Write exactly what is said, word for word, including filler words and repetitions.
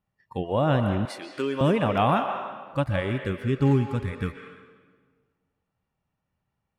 của những sự tươi mới nào đó, có thể từ phía tôi, có thể từ